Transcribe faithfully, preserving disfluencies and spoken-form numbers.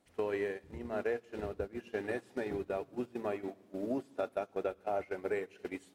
što je njima rečeno da više ne smeju da uzimaju u usta, tako da kažem, reč Hristova.